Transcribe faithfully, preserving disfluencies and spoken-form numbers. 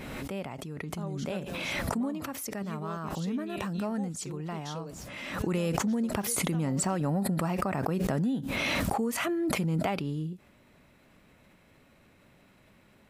때 라디오를 듣는데 굿모닝 팝스가 나와 얼마나 반가웠는지 몰라요. 올해 굿모닝 팝스 들으면서 영어 공부할 거라고 했더니 고삼 되는 딸이